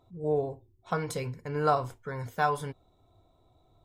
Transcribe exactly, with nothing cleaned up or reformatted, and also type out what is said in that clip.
War, hunting, and love bring a thousand